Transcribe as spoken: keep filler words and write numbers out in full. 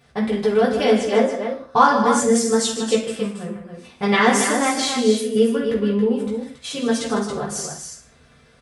Until Dorothea is well, all business must be kept from her, and as soon as she is able to be moved, she must come to us.